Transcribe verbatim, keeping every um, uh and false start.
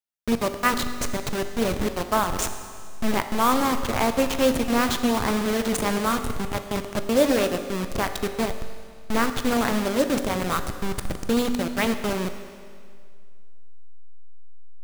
legal passions that torpedoed legal laws, and that long after every trace of national and religious animosity had been obliterated from the statute book, national and religious animosities continued to rankle in the